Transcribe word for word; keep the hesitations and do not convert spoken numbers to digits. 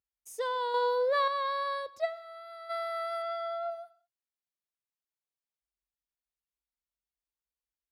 Sol, la, do.